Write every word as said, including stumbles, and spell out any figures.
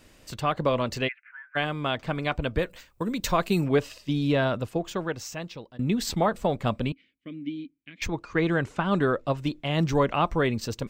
To talk about on today's program, uh, coming up in a bit, we're going to be talking with the uh, the folks over at Essential, a new smartphone company from the actual creator and founder of the Android operating system,